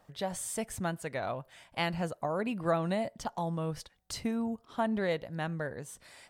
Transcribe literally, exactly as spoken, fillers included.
just six months ago and has already grown it to almost two hundred members.